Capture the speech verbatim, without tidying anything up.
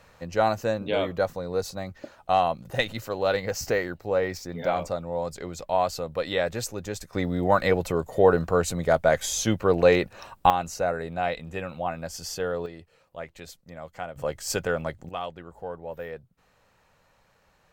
And Jonathan, yep. you're definitely listening. Um, thank you for letting us stay at your place in yep. downtown New Orleans. It was awesome. But, yeah, just logistically, we weren't able to record in person. We got back super late on Saturday night and didn't want to necessarily, like, just, you know, kind of, like, sit there and, like, loudly record while they had